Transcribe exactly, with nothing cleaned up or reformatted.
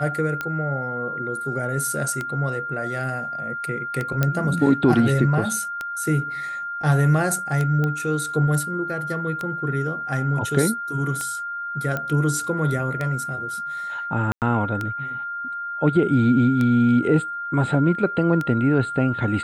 hay que ver como los lugares así como de playa eh, que, que comentamos. Muy turísticos. Además, sí, además hay muchos, como es un lugar ya muy concurrido, hay ¿Ok? muchos tours, ya tours como ya organizados. Ah, órale. Mm. Oye, y, y, y es, Mazamitla, tengo entendido, está en Jalisco.